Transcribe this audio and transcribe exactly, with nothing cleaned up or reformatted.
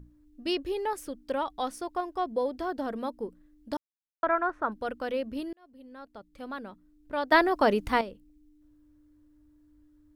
ବିଭିନ୍ନ ସୂତ୍ର ଅଶୋକଙ୍କ ବୌଦ୍ଧଧର୍ମକୁ ଧର୍ମାନ୍ତରଣ ସମ୍ପର୍କରେ ଭିନ୍ନ ଭିନ୍ନ ତଥ୍ୟମାନ ପ୍ରଦାନ କରିଥାଏ ।